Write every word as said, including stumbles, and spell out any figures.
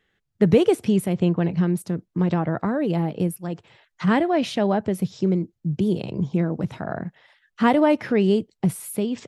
the biggest piece, I think, when it comes to my daughter, Aria, is like, how do I show up as a human being here with her? How do I create a safe